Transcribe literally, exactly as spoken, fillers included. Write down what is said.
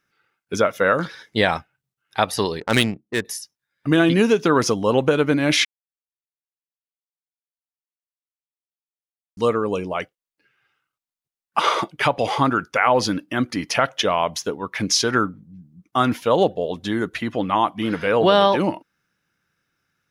Is that fair? Yeah, absolutely. I mean, it's... I mean, I knew that there was a little bit of an issue. Literally like a couple hundred thousand empty tech jobs that were considered unfillable due to people not being available well, to do them.